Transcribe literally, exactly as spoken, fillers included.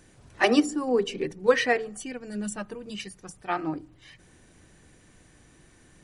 Они, в свою очередь, больше ориентированы на сотрудничество с страной.